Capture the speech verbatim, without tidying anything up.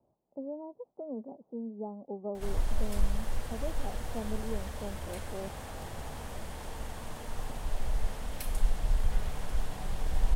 As in, I just think it's like since young, overweight, then I guess like family and friends also